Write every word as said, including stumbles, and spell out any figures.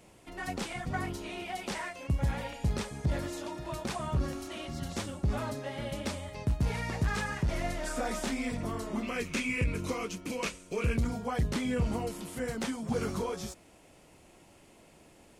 Sightseeing, we might be in the quadruport or the new white B M home from FAMU with a gorgeous